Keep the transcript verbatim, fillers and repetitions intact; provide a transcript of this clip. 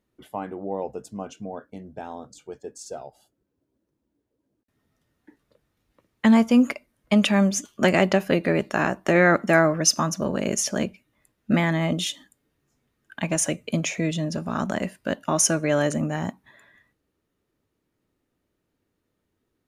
find a world that's much more in balance with itself. And I think in terms, like, I definitely agree with that. There, there are responsible ways to like manage, I guess, like intrusions of wildlife, but also realizing that